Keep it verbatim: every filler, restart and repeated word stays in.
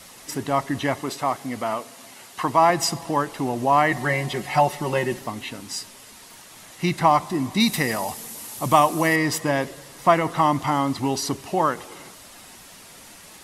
that Doctor Jeff was talking about provide support to a wide range of health-related functions. He talked in detail about ways that phytocompounds will support